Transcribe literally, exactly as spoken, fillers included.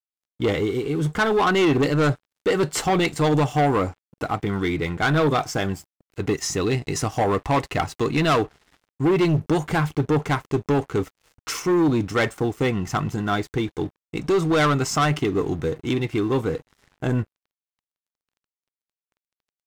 yeah, it, it was kind of what I needed, a bit of a bit of a tonic to all the horror that I've been reading. I know that sounds a bit silly, it's a horror podcast, but you know, reading book after book after book of truly dreadful things happening to nice people, it does wear on the psyche a little bit, even if you love it. And